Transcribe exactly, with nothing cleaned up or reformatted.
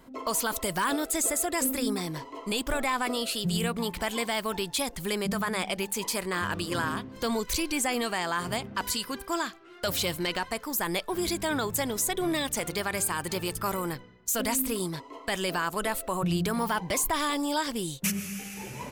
Oslavte Vánoce se SodaStreamem. Nejprodávanější výrobník perlivé vody Jet v limitované edici černá a bílá, tomu tři designové láhve a příchuť kola. To vše v megapeku za neuvěřitelnou cenu sedmnáct set devadesát devět korun. SodaStream. Perlivá voda v pohodlí domova bez tahání lahví.